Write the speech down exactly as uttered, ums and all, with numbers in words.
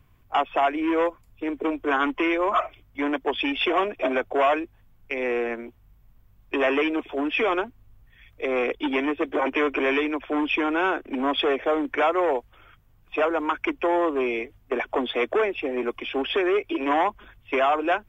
ha salido siempre un planteo y una posición en la cual eh, la ley no funciona, eh, y en ese planteo de que la ley no funciona no se ha dejado en claro, se habla más que todo de, de las consecuencias de lo que sucede y no se habla